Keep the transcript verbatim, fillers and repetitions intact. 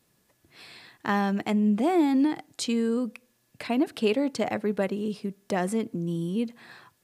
Um, and then to kind of cater to everybody who doesn't need